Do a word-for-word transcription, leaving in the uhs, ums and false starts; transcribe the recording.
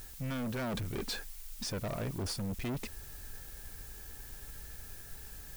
"No doubt of it," said I, with some pique.